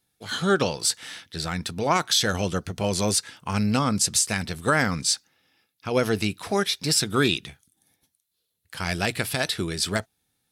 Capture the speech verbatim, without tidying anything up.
hurdles designed to block shareholder proposals on non-substantive grounds. However, the court disagreed. Kai Likefet, who is rep-